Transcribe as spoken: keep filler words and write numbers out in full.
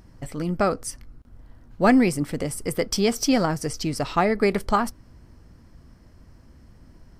ethylene boats. One reason for this is that T S T allows us to use a higher grade of plastic